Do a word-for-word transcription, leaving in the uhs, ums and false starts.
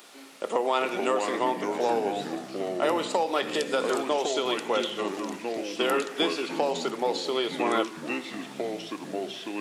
if I wanted a nursing home to close. I always told my kids that there's no silly question. There, this is close to the most silliest one I've...